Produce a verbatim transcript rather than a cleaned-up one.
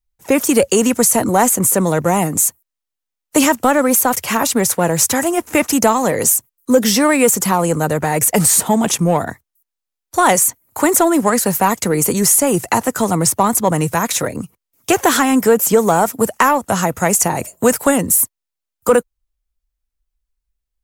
fifty to eighty percent less than similar brands. They have buttery soft cashmere sweaters starting at fifty dollars, luxurious Italian leather bags, and so much more. Plus, Quince only works with factories that use safe, ethical, and responsible manufacturing. Get the high-end goods you'll love without the high price tag with Quince. Go to